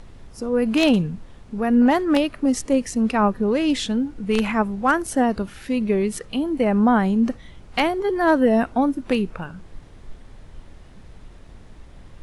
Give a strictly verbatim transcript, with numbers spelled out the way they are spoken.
So again, when men make mistakes in calculation, they have one set of figures in their mind and another on the paper.